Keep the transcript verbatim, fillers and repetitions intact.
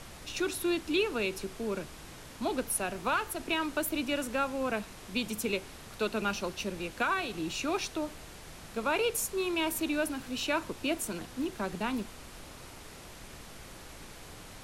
Чур суетливые эти куры. Могут сорваться прямо посреди разговора. Видите ли, кто-то нашел червяка или еще что. Говорить с ними о серьезных вещах у Петсона никогда не